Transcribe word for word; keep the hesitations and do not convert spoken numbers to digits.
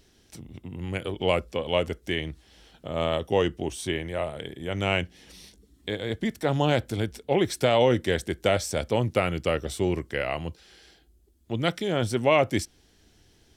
me laitto, laitettiin ää, koipussiin ja, ja näin. Ja, ja pitkään mä ajattelin, että oliko tämä oikeasti tässä, että on tämä nyt aika surkeaa, mutta mut näköjään se vaatisi